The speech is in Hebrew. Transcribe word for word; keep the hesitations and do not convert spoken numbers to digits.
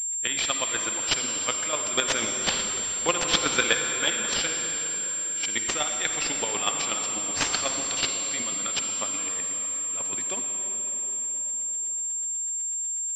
אי שם באיזה מחשב מרוחק קלאוד, זה בעצם, בוא נפשט את זה למעין מחשב שנמצא איפשהו בעולם, שאנחנו שכרנו את השירותים על מנת שנוכל לעבוד איתו.